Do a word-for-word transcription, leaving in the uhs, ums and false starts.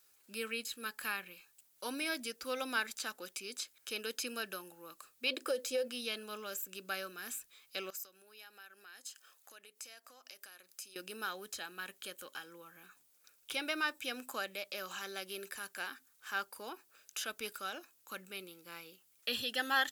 gi rit makare. Omiyo ji thuolo mar chako tich kendo timo dongruok. Bidco tiyo gi yien molos gi biomass e loso muya mar mach kod teko e kar tiyo gi mauta mar ketho alwora. Kembe ma piem kode e ohala gin kaka Hako, Tropical kod Menengai. E higa mar